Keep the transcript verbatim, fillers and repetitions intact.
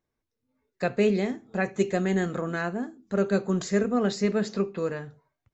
Capella pràcticament enrunada però que conserva la seva estructura.